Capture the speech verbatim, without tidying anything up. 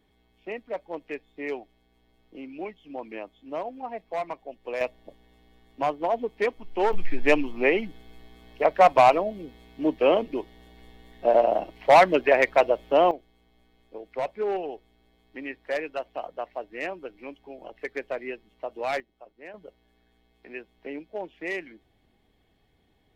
sempre aconteceu em muitos momentos, não uma reforma completa, mas nós o tempo todo fizemos leis que acabaram mudando uh, formas de arrecadação. O próprio Ministério da, da Fazenda, junto com as secretarias estaduais de Fazenda, eles têm um conselho